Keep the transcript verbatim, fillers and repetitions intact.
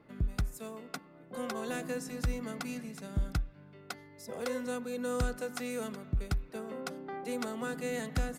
So kumbola kasisi mangbilizana Sorenza bwino watatiwa mapeto Dima mwake yankasi